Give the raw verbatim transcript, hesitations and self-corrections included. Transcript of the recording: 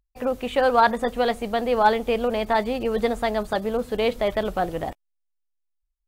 Kishore, ward సచివాలయ సిబ్బంది, వాలంటీర్లు, నేతాజీ యువజన సంఘం సభ్యులు సురేష్ తదితరులు పాల్గొన్నారు.